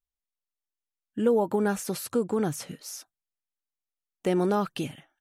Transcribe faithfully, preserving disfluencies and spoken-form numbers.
Lågornas och skuggornas hus. Demonakier,